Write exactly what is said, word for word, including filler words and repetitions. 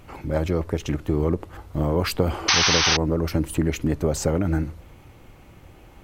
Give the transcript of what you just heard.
баа жоопкерчиликтүү болуп ошто отура турган болуп ошентип сүйлөштүм этип атсагынан